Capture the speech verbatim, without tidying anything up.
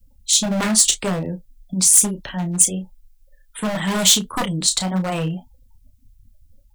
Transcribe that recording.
She must go and see Pansy. From her she couldn't turn away.